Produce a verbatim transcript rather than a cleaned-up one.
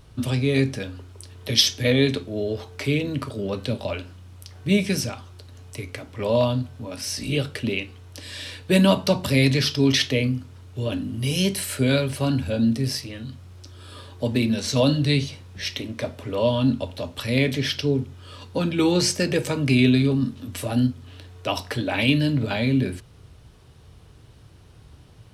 Variëte, det speelt auch keine große Rolle. Wie gesagt, der Kaplan war sehr klein. Wenn er auf der Predigtstuhl steng, war nicht viel von ihm zu sehen. Ob einen Sonntag steng Kaplan auf der Predigtstuhl und loste das Evangelium von der kleinen Weile